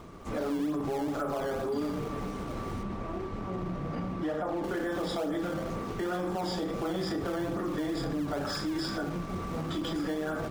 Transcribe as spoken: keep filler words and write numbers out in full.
Era um menino bom, trabalhador, e acabou perdendo a sua vida pela inconsequência e pela imprudência de um taxista que quis ganhar